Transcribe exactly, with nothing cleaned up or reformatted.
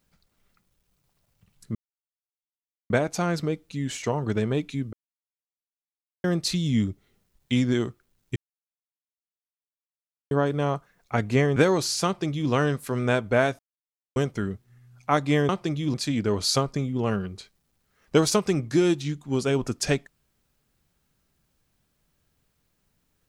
Bad times make you stronger. They make you better. I guarantee you, either right now, I guarantee there was something you learned from that bad thing you went through. I guarantee something you to you. There was something you learned. There was something good you was able to take.